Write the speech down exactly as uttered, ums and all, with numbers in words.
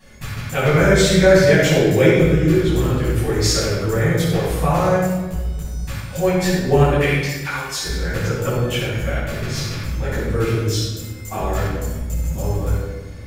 Now, to manage you guys, the actual weight of the unit is one hundred forty-seven grams or five point one eight ounces. I have to double check that because my conversions are